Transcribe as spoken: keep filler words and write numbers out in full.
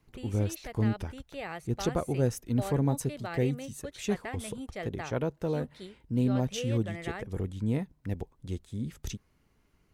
uvést kontakt. Je třeba uvést informace týkající se všech osob, tedy žadatele, nejmladšího dítěte v rodině nebo dětí v případě